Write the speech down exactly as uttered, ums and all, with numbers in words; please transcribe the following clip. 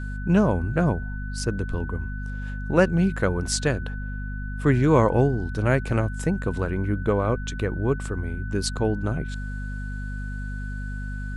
"No, no," said the pilgrim. "Let me go instead, for you are old, and I cannot think of letting you go out to get wood for me this cold night."